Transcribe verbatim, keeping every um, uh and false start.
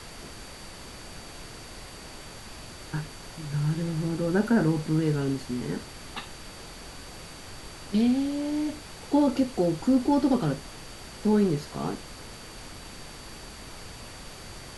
あ、なるほど。だからロープウェイがあるんですね。えー、ここは結構空港とかから遠いんですか？